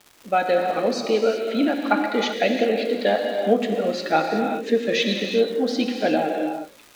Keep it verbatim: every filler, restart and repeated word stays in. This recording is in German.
war der Herausgeber vieler praktisch eingerichteter Notenausgaben für verschiedene Musikverlage.